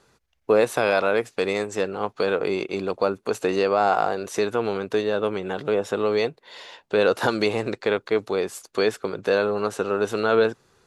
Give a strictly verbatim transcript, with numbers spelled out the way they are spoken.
puedes agarrar experiencia, ¿no? Pero, y, y lo cual pues te lleva a en cierto momento ya dominarlo y hacerlo bien, pero también creo que pues puedes cometer algunos errores una vez.